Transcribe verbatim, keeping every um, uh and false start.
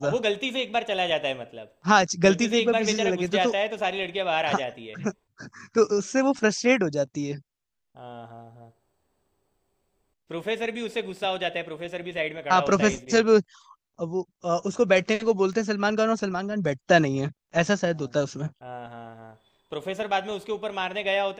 वो गलती से एक बार चला जाता है, मतलब हाँ गलती से एक बार बेचारा घुस जाता है तो सारी लड़कियां बाहर आ जाती है। तो उससे वो फ्रस्ट्रेट हो जाती है। हाँ हाँ हाँ। प्रोफेसर भी उससे गुस्सा हो जाता है, प्रोफेसर भी साइड में खड़ा होता है। प्रोफेसर भी वो आ, उसको बैठने को बोलते हैं सलमान खान, और सलमान खान बैठता नहीं है, ऐसा शायद होता है उसमें। हाँ हाँ हाँ। प्रोफेसर बाद में उसके ऊपर मारने गया होता